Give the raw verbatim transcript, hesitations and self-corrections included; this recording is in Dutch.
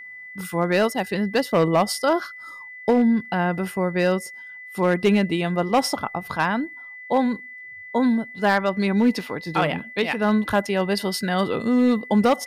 bijvoorbeeld, hij vindt het best wel lastig om uh, bijvoorbeeld voor dingen die hem wat lastiger afgaan, om, om daar wat meer moeite voor te doen. Oh ja, Weet ja. je, dan gaat hij al best wel snel zo, uh, omdat